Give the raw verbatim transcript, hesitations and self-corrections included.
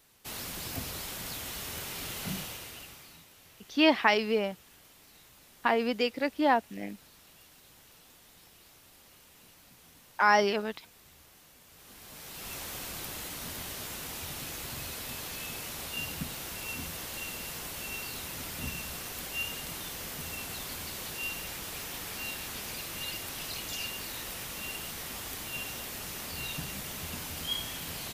ये हाईवे है। हाईवे देख रखी है आपने? आ रही है बट।